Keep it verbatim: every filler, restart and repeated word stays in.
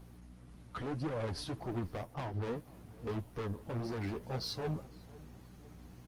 Claudia est secourue par Harvey et ils peuvent envisager ensemble